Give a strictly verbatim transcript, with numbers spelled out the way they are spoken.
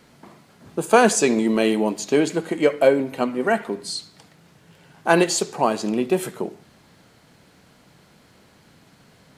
The first thing you may want to do is look at your own company records. And it's surprisingly difficult.